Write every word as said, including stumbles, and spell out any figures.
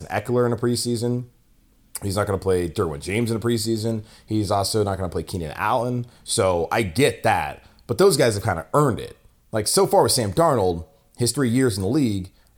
Eckler in a preseason. He's not going to play Derwin James in a preseason. He's also not going to play Keenan Allen. So I get that. But those guys have kind of earned it. Like so far with Sam Darnold, his three years in the league,